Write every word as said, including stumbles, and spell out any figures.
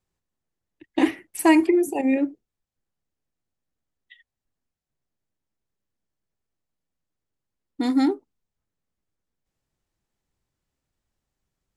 Sen kimi seviyorsun? Hı hı.